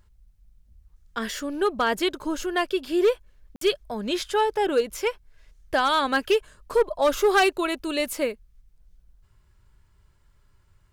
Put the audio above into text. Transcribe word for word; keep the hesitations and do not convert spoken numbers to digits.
আসন্ন বাজেট ঘোষণাকে ঘিরে যে অনিশ্চয়তা রয়েছে তা আমাকে খুব অসহায় করে তুলেছে।